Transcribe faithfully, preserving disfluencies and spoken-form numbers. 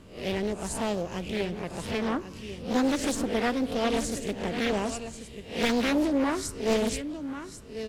el año pasado aquí en Cartagena, donde se superaron todas las expectativas, vendiendo más de